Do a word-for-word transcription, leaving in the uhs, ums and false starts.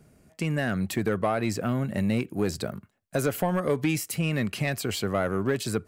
them to their body's own innate wisdom. As a former obese teen and cancer survivor, Rich is a